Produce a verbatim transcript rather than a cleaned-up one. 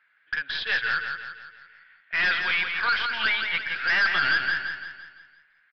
consider as we personally examine